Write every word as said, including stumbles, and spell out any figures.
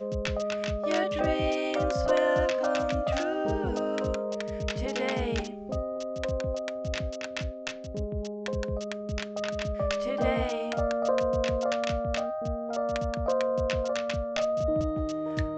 Your dreams will come true today. Today.